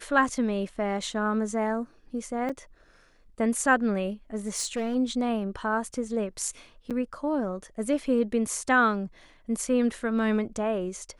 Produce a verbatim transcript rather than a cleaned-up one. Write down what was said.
"Flatter me, fair Charmazel," he said. Then suddenly, as the strange name passed his lips, he recoiled as if he had been stung, and seemed for a moment dazed.